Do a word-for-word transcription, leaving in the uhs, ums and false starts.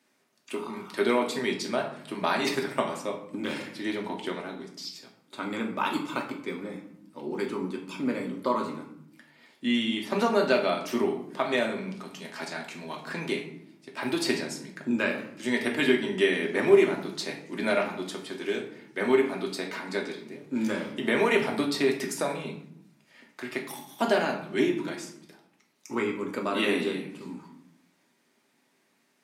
조금 아. 되돌아온 측면이 있지만 좀 많이 되돌아와서 네. 그게 좀 걱정을 하고 있죠. 작년엔 많이 팔았기 때문에 올해 좀 이제 판매량이 좀 떨어지는. 이 삼성전자가 주로 판매하는 것 중에 가장 규모가 큰 게 반도체지 않습니까? 네. 그 중에 대표적인 게 메모리 반도체. 우리나라 반도체 업체들은 메모리 반도체 강자들인데요. 네. 이 메모리 반도체의 특성이 그렇게 커다란 웨이브가 있습니다. 웨이브, 그러니까 말하면 예, 이제 좀